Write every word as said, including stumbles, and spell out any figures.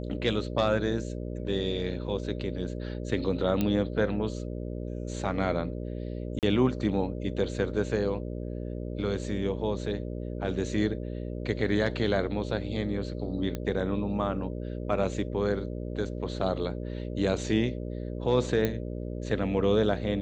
que los padres de José, quienes se encontraban muy enfermos, sanaran. Y el último y tercer deseo lo decidió José al decir que quería que la hermosa genio se convirtiera en un humano para así poder desposarla. Y así José se enamoró de la genio